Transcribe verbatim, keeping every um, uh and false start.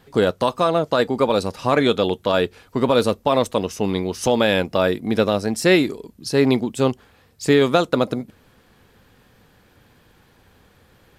takana tai kuinka paljon sä oot harjoitellut tai kuinka paljon sä oot panostanut sun niin kuin someen tai mitä tahansa, niin se ei, se ei, niin kuin, se on, se ei ole välttämättä